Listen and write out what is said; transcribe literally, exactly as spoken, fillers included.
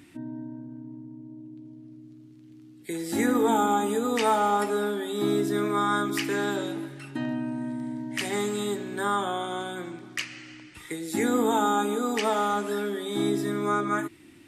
'Cause you are, you are the reason why I'm still hanging on. 'Cause you are, you are the reason why my